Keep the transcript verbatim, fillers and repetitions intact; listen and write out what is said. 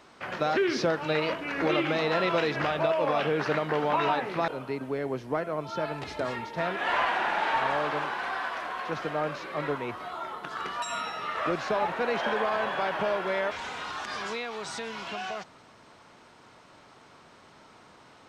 That certainly will have made anybody's mind up about who's the number one light flight. Indeed, Weir was right on seven stones ten. And Alden just an ounce underneath. Good solid finish to the round by Paul Weir. Weir will soon come back.